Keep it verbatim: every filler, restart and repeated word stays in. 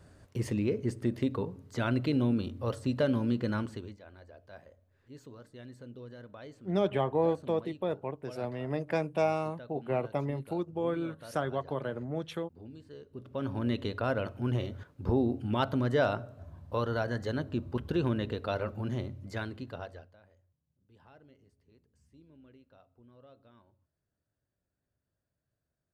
इसलिए इस तिथि को जानकी नवमी और सीता नवमी के नाम से भी जाना जाता है। इस वर्ष यानी सन dos mil veinte No, yo hago todo tipo de deportes. A mí me encanta jugar también fútbol, salgo a correr mucho. भूमि से उत्पन्न होने के कारण उन्हें भू मातमजा और राजा जनक की पुत्री होने के कारण उन्हें जानकी कहा जाता है। बिहार में स्थित सीममढ़ी का पुनौरा गांव